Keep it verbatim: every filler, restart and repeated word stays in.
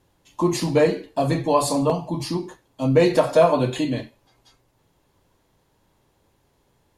Kochubey avait pour ascendant Koutchouk, un bey tartare de Crimée.